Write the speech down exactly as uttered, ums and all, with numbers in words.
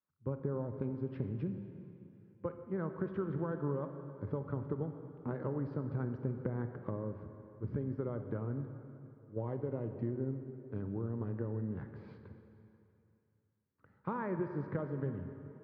but there are things that changing. But, you know, Christchurch is where I grew up. I felt comfortable. I always sometimes think back of the things that I've done, why did I do them, and where am I going next? Hi, this is Cousin Vinny.